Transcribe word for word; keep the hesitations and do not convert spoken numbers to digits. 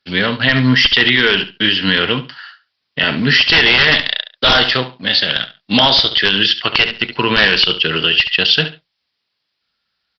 Hem müşteriyi üzmüyorum. Yani müşteriye daha çok mesela mal satıyoruz. Biz paketli kuru meyve satıyoruz açıkçası.